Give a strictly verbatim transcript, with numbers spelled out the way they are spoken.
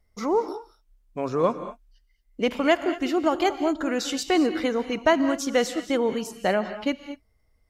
Bonjour. Bonjour. Les premières conclusions de l'enquête montrent que le suspect ne présentait pas de motivation terroriste. Alors, quelle